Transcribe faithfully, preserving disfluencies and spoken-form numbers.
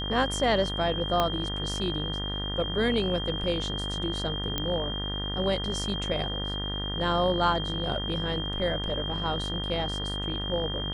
Not satisfied with all these proceedings, but burning with impatience to do something more, I went to see Traddles, now lodging out behind the parapet of a house in Castle Street, Holborn.